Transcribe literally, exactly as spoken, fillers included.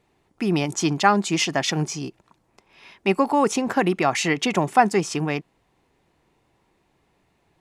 避免紧张局势的升级。美国国务卿克里表示，这种犯罪行为